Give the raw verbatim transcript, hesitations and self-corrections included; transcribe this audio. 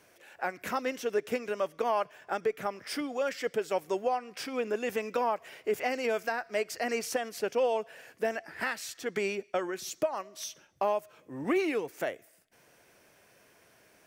and come into the kingdom of God and become true worshippers of the one true and the living God, if any of that makes any sense at all, then it has to be a response of real faith.